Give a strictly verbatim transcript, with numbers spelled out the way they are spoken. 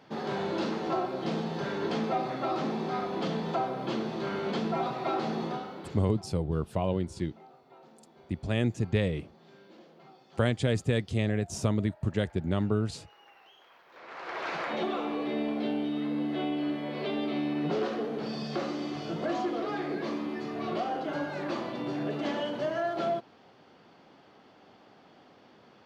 Mode, so we're following suit. The plan today, franchise tag candidates, some of the projected numbers.